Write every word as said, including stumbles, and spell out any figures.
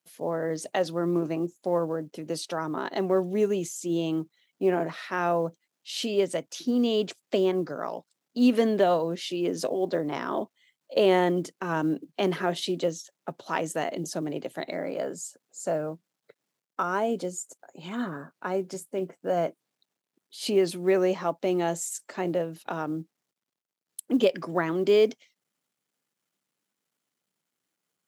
metaphors as we're moving forward through this drama. And we're really seeing, you know, how she is a teenage fangirl, even though she is older now, and um, and how she just applies that in so many different areas. So I just, yeah, I just think that she is really helping us kind of um, get grounded